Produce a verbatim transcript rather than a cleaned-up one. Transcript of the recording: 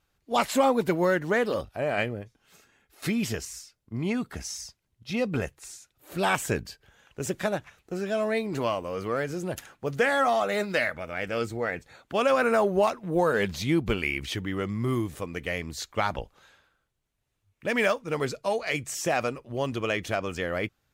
What's wrong with the word riddle? Anyway, fetus, mucus, giblets, flaccid. There's a kind of there's a kind of ring to all those words, isn't there? But they're all in there, by the way, those words. But I want to know what words you believe should be removed from the game Scrabble. Let me know. The number is oh eight seven, one eight eight, zero zero eight.